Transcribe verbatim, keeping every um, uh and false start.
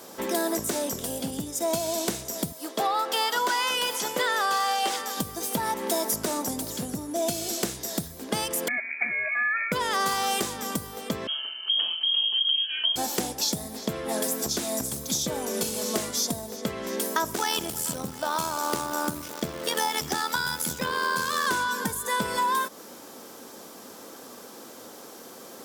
Gonna take it easy. You won't get away tonight. The fight that's going through me makes me right. Perfection, now is the chance to show me emotion. I've waited so long. You better come on strong, Mister Love.